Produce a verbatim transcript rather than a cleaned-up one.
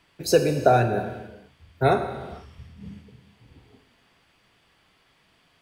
sa bintana. Ha?